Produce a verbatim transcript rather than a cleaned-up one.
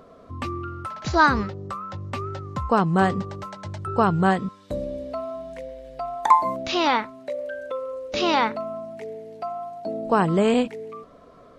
plum, quả mận, quả mận. pear, pear, quả lê,